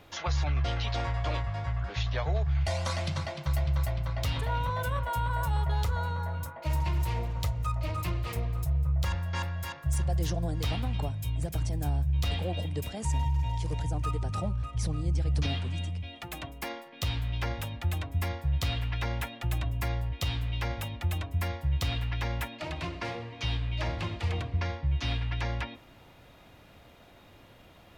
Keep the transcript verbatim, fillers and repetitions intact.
soixante-dix titres, dont Le Figaro. C'est pas des journaux indépendants, quoi. Ils appartiennent à des gros groupes de presse qui représentent des patrons qui sont liés directement en politique.